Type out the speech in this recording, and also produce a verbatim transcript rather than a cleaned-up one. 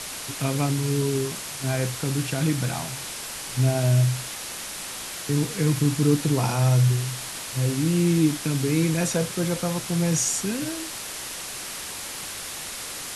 Eu tava no, na época do Charlie Brown. Na, eu, eu fui por outro lado. Aí também, nessa época eu já tava começando.